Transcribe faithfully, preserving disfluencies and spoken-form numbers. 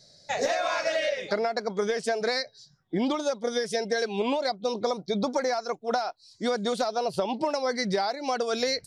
ಕರ್ನಾಟಕ ಪ್ರದೇಶ ಅಂದ್ರೆ ಹಿಂದುಳಿದ ಪ್ರದೇಶ ಅಂತ ಹೇಳಿ ಮುನ್ನೂರ ಎಪ್ಪತ್ತೊಂದು ಕಲಂ ತಿದ್ದುಪಡಿ ಆದ್ರೂ ಕೂಡ ಇವತ್ತು ದಿವಸ ಅದನ್ನು ಸಂಪೂರ್ಣವಾಗಿ ಜಾರಿ ಮಾಡುವಲ್ಲಿ